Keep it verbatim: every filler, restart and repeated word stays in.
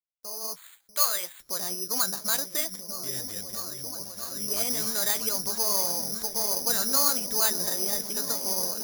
Todo, todo es por ahí. ¿Cómo andas, Marce? Bien, bien, bien. Bien, en un horario un poco, un poco, bueno, no habitual en realidad, el piloto